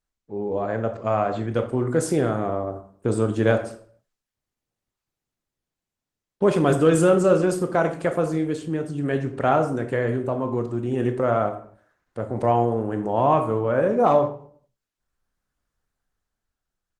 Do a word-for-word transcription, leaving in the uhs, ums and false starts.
O, a, renda, a dívida pública, sim, a Tesouro Direto. Poxa, mas dois anos, às vezes, para o cara que quer fazer um investimento de médio prazo, né? Quer juntar uma gordurinha ali para para comprar um imóvel, é legal.